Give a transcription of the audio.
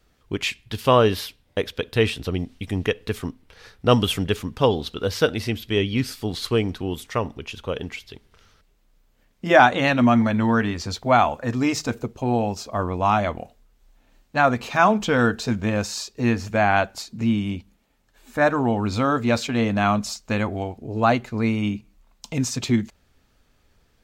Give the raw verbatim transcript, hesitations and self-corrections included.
which defies expectations. I mean, you can get different numbers from different polls, but there certainly seems to be a youthful swing towards Trump, which is quite interesting. Yeah, and among minorities as well, at least if the polls are reliable. Now, the counter to this is that the Federal Reserve yesterday announced that it will likely institute